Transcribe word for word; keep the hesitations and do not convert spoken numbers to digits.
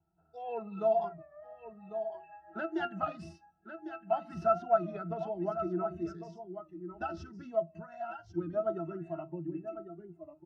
Oh Lord, oh Lord. Let me advise, let me advise officers who are here, those who are working in offices. That should be your prayer whenever you're going for a body. Whenever you're going for a